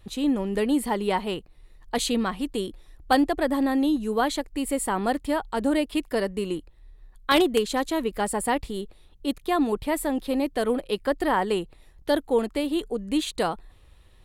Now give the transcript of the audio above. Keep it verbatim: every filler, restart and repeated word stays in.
ची नोंदणी झाली आहे, अशी माहिती पंतप्रधानांनी युवा शक्तीचे सामर्थ्य अधोरेखित करत दिली आणि देशाच्या विकासासाठी इतक्या मोठ्या संख्येने तरुण एकत्र आले तर कोणतेही उद्दिष्ट